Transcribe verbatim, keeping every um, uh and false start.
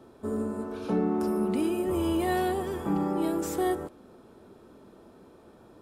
Ku dilihat yang set